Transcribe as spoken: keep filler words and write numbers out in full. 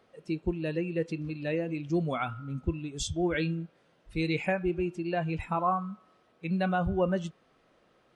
يأتي كل ليلة من ليالي الجمعة من كل أسبوع في رحاب بيت الله الحرام إنما هو مجد